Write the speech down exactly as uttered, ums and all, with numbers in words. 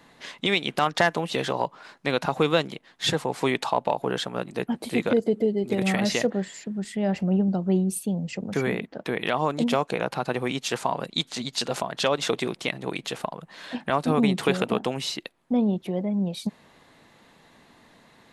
因为你当粘东西的时候，那个他会问你是否赋予淘宝或者什么你的啊，对这个对对对对对那对，个权限。然后是不是是不是要什么用到微信什么什么的？对对，然后你只嗯，要给了他，他就会一直访问，一直一直的访问，只要你手机有电，他就会一直访问，哎，然后他那会给你推很多你觉得？东西。那你觉得你是